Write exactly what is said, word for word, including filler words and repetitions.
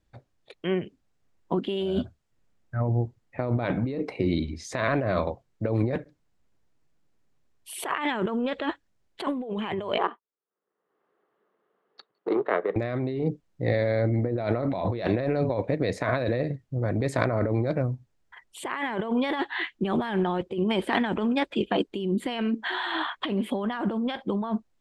Ừ, ok. À, theo theo bạn biết thì xã nào đông nhất? Xã nào đông nhất á? Trong vùng Hà Nội à? Tính cả Việt Nam đi. Ờ, bây giờ nó bỏ huyện đấy, nó gộp hết về xã rồi đấy. Bạn biết xã nào đông nhất không? Xã nào đông nhất á? Nếu mà nói tính về xã nào đông nhất thì phải tìm xem thành phố nào đông nhất đúng không?